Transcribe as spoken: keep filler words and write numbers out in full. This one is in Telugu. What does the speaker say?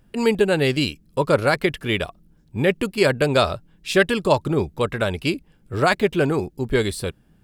బ్యాడ్మింటన్ అనేది ఒక ర్యాకెట్ క్రీడ, నెట్టుకి అడ్డంగా షటిల్ కాక్ను కొట్టడానికి ర్యాకెట్లను ఉపయోగిస్తారు.